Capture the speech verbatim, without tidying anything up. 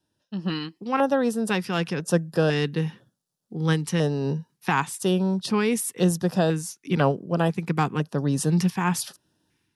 Mm-hmm. One of the reasons I feel like it's a good Lenten fasting choice is because, you know, when I think about like the reason to fast,